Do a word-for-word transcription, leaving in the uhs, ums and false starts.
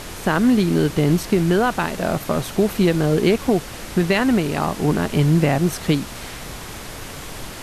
sammenlignede danske medarbejdere for skofirmaet Eko med værnemagere under anden verdenskrig.